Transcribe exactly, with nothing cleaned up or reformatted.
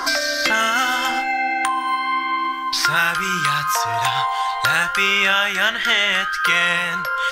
Sabi, jatsi lapia jan hetken.